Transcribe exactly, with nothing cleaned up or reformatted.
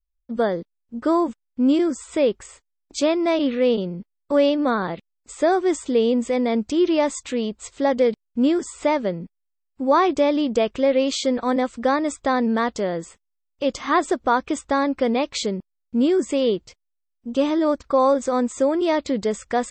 Gov. News six. Chennai rain. O M R. Service lanes and interior streets flooded. News seven. Why Delhi declaration on Afghanistan matters. It has a Pakistan connection. News eight. Gehlot calls on Sonia to discuss